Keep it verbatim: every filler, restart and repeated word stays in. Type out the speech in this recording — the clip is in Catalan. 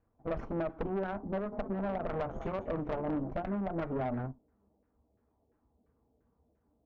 La simetria no determina la relació entre la mitjana i la mediana.